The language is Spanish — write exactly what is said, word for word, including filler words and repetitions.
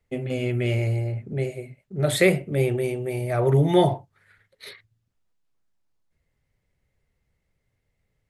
me, me, me- no sé, me, me, me abrumó.